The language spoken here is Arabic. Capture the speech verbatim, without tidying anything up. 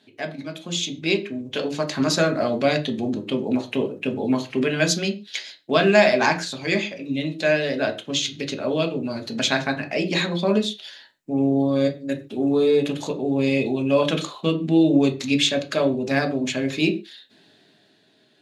قبل ما تخش البيت وتبقوا فاتحة مثلًا أو بقى تبقوا تبقوا مخطو تبقوا مخطوبين رسمي، والّا العكس صحيح إن أنت لأ تخش البيت الأول وما تبقاش عارف عنها أي حاجة خالص وت وتدخ و واللي هو تتخطبوا وتجيب شبكة ودهب ومش عارف إيه؟